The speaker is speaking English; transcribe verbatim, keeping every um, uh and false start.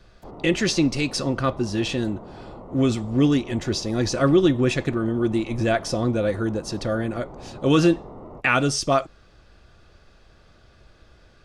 interesting takes on composition was really interesting. Like I said, I really wish I could remember the exact song that I heard that sitar in. I, I wasn't at a spot